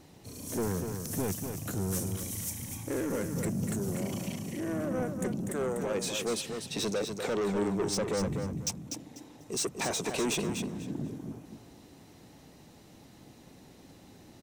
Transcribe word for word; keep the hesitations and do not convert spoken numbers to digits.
Good, good, good. You're a good girl. You're a good girl. Right, so she, was, she said that cuddling movement was like a, it's a pacification.